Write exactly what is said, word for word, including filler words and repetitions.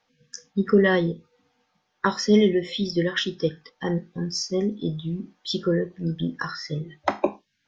Nikolaï Arcel est le fils de l'architecte Anne Ansel et du psychologue Libby Arcel.